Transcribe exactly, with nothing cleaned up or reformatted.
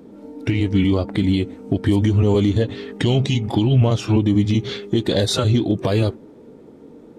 तो ये वीडियो आपके लिए उपयोगी होने वाली है, क्योंकि गुरु माँ सूर्य देवी जी एक ऐसा ही उपाय